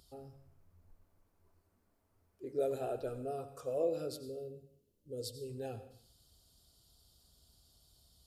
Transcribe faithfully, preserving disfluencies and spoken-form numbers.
בגלל האדמה כל הזמן מזמינה